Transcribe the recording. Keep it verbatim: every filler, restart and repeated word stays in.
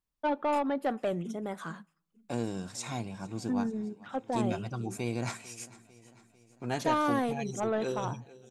ก็ก็ไม่จำเป็นใช่ไหมคะเออใช่เลยครับรู้สึกว่าอืมเข้าใจกินแบบไม่ต้องบุฟเฟ่ต์ก็ได้มันน่าจะใช่คุ้มค่าเห็นที่สุดเออด้วยเลยค่ะ